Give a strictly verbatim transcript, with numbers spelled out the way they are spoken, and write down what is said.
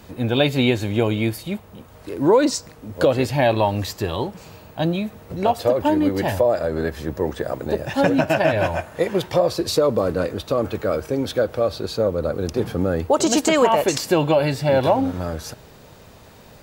In the later years of your youth, you, Roy's got What's his it? hair long still, and you lost the ponytail. I told you we would fight over it if you brought it up in the here. ponytail. It was past its sell-by date. It was time to go. Things go past their sell-by date, but it did for me. What did well, you do with it? Mister Parfitt's still got his hair long. No.